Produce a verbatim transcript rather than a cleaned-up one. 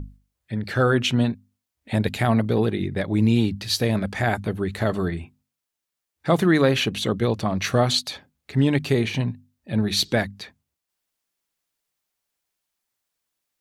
encouragement, and accountability that we need to stay on the path of recovery. Healthy relationships are built on trust, communication, and respect.